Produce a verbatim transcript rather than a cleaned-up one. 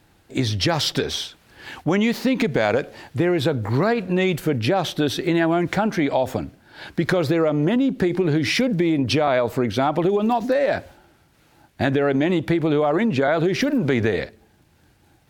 is justice. When you think about it, there is a great need for justice in our own country often, because there are many people who should be in jail, for example, who are not there. And there are many people who are in jail who shouldn't be there.